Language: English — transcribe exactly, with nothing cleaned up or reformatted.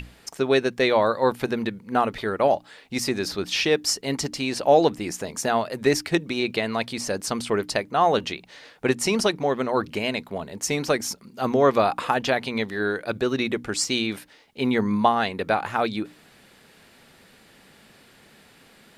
the way that they are, or for them to not appear at all. You see this with ships, entities, all of these things. Now, this could be, again, like you said, some sort of technology, but it seems like more of an organic one. It seems like a more of a hijacking of your ability to perceive in your mind about how you